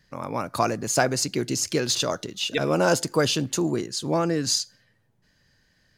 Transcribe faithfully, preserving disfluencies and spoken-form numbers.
I want to call it the cybersecurity skills shortage. Yep. I want to ask the question two ways. One is,